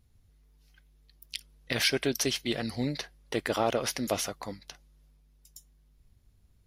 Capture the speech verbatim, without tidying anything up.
Er schüttelt sich wie ein Hund, der gerade aus dem Wasser kommt.